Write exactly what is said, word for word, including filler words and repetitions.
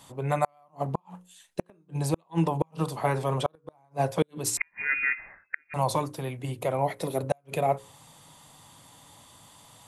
بإن أنا أروح البحر. ده كان بالنسبة لي أنضف بحر شُفته في حياتي، فأنا مش عارف بقى هل هاتفاجئ بس أنا وصلت للبيك. أنا رُحت الغردقة قبل كده قعدت